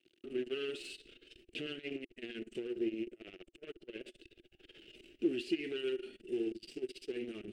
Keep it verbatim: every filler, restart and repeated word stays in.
reverse turning, and for the uh, forklift, the receiver is this thing on